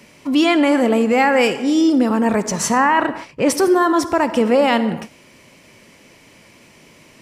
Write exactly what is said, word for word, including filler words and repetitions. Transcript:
Viene de la idea de, y me van a rechazar, esto es nada más para que vean